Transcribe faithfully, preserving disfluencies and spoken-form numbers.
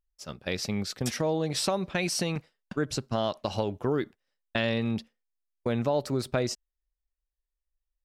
Some pacing's controlling, some pacing rips apart the whole group. And when Volta was pacing